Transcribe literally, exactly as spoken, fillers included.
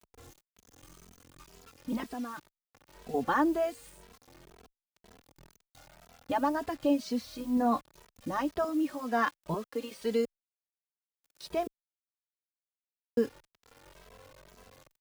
皆様、ごばんです。山形県出身の内藤美穂がお送りする来てみる